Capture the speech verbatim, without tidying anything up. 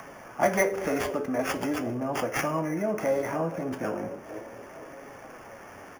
I get Facebook messages and emails like, Sean, are you okay? How are things going?